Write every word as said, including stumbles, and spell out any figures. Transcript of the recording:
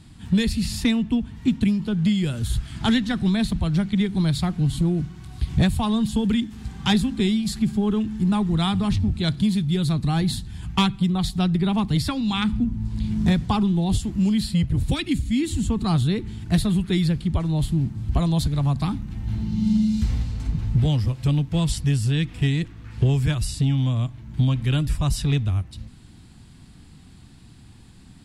nesses cento e trinta dias. A gente já começa, já queria começar com o senhor é, falando sobre as U T Is que foram inauguradas, acho que o que há quinze dias atrás, aqui na cidade de Gravatá. Isso é um marco é, para o nosso município. Foi difícil o senhor trazer essas U T Is aqui para o nosso, para a nossa Gravatá? Bom, Jota, eu não posso dizer que houve assim uma, uma grande facilidade.